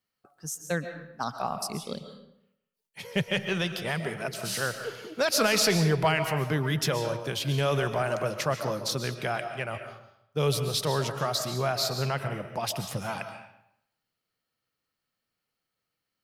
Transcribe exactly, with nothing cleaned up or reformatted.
because they're knockoffs usually. They can be, that's for sure. That's the nice thing when you're buying from a big retailer like this. You know they're buying it by the truckload, so they've got, you know, those in the stores across the U S, so they're not going to get busted for that.